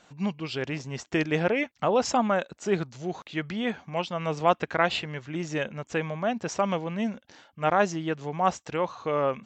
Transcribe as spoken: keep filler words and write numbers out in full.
ну, дуже різні стилі гри, але саме цих двох к'ю бі можна назвати кращими в лізі на цей момент, і саме вони наразі є двома з трьох